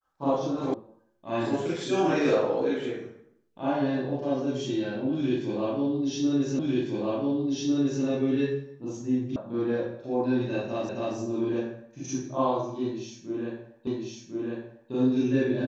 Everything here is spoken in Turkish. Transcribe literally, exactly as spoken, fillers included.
Parçalar. Aynen. Konstrüksiyon mu neydi abi? Öyle bir şeydi. Aynen o tarzda bir şey yani. Onu üretiyorlardı. Onun dışında mesela üretiyorlardı. Onun dışında mesela böyle nasıl diyeyim böyle tornavida tarzı tarzında böyle küçük ağzı geniş böyle geniş böyle döndürülebilen